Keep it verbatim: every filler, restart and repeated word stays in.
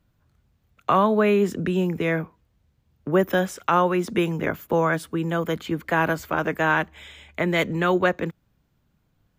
always being there with us, always being there for us. We know that you've got us, Father God, and that no weapon